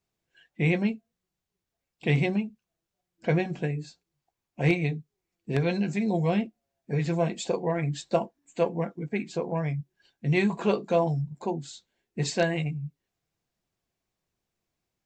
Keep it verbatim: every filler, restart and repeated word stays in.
Can you hear me? Can you hear me? Come in, please. I hear you. Is everything all right? Everything's all right. Stop worrying. Stop. Stop. Repeat. Stop worrying. A new clock gone. Of course. You're saying.